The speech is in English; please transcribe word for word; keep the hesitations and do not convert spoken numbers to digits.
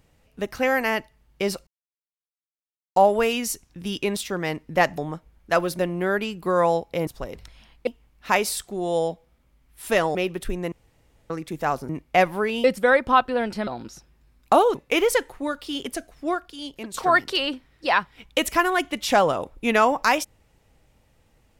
The clarinet is always the instrument that that was the nerdy girl in played. High school film made between the early two thousands. Every It's very popular in films. Oh, it is a quirky, it's a quirky instrument. Quirky, yeah. It's kind of like the cello, you know? I